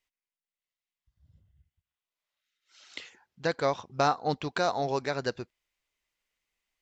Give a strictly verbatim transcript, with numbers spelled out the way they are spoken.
D'accord. Bah, en tout cas, on regarde à peu